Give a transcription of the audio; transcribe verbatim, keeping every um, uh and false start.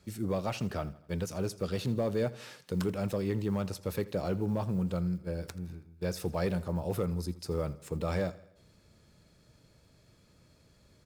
überraschen kann. Wenn das alles berechenbar wäre, dann wird einfach irgendjemand das perfekte Album machen und dann äh, wäre es vorbei, dann kann man aufhören, Musik zu hören. Von daher